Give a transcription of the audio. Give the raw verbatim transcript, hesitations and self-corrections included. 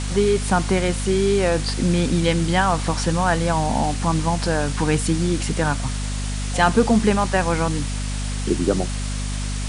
de s'intéresser, euh, mais il aime bien euh, forcément aller en, en point de vente euh, pour essayer, et cetera, quoi. C'est un peu complémentaire aujourd'hui. Évidemment.